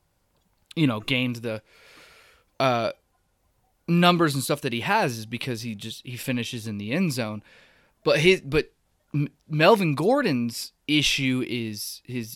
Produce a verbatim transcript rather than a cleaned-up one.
you know, gained the uh, numbers and stuff that he has is because he just he finishes in the end zone. But his but Melvin Gordon's issue is his